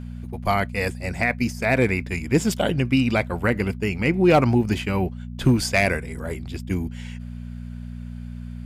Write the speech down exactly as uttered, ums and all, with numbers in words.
podcast, and happy Saturday to you. This is starting to be like a regular thing. Maybe we ought to move the show to Saturday, right? And just do